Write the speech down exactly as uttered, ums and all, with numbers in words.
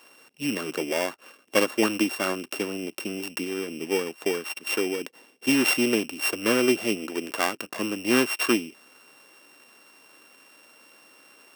You know the law, that if one be found killing the king's deer in the royal forest of Sherwood, he or she may be summarily hanged when caught upon the nearest tree.